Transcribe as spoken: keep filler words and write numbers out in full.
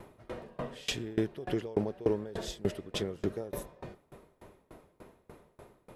Și totuși la următorul meci, nu știu cu cine o jucați,